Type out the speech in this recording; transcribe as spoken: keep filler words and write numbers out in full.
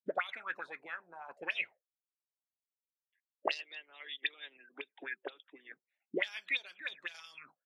for talking with us again uh, today. Hey, man, how are you doing? Good to talk to you. Yeah, I'm good. I'm good. Um,